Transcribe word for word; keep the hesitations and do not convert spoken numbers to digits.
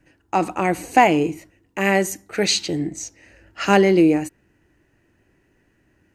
of our faith as Christians. Hallelujah.